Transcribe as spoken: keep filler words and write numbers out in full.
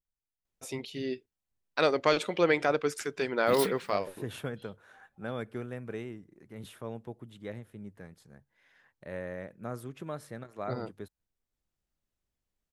Assim que... Ah, não, pode complementar depois que você terminar, eu, eu falo. Fechou, então. Não, é que eu lembrei que a gente falou um pouco de Guerra Infinita antes, né? É, nas últimas cenas lá, onde Aham. o pessoal